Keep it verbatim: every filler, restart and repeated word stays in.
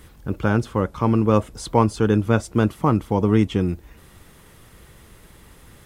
and plans for a Commonwealth-sponsored investment fund for the region.